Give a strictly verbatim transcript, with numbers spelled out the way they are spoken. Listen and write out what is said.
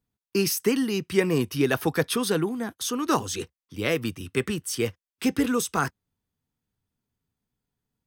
E stelle e pianeti e la focacciosa luna sono dosi, lieviti, pepizie, che per lo spazio